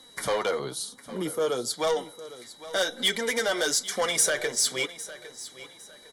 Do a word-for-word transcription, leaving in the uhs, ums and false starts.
Photos. How many photos? Well, uh, you can think of them as twenty second sweep.